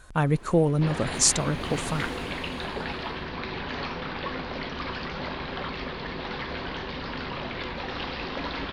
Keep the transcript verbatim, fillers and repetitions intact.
I recall another historical fact.